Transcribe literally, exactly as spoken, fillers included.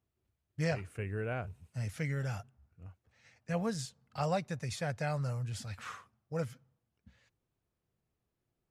Yeah. They figure it out. They figure it out. Yeah. That was, I like that they sat down though and just like, what if,